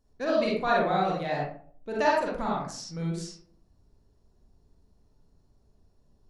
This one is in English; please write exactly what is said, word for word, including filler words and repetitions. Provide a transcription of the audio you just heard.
It'll be quite a while yet, but that's a promise, Moose.